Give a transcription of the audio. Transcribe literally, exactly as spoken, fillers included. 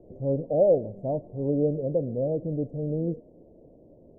turn all South Korean and American detainees